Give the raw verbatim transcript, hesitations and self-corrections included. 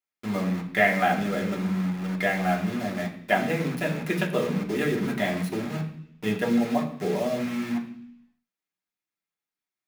Nhưng mà mình càng làm như vậy, mình mình càng làm như này này, cảm giác cái, cái chất lượng của giáo dục nó càng xuống á. Thì trong con mắt của